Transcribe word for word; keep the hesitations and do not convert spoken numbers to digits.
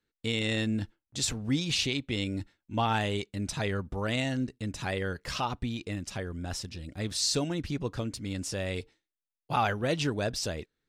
in just reshaping my entire brand, entire copy, and entire messaging. I have so many people come to me and say, wow, I read your website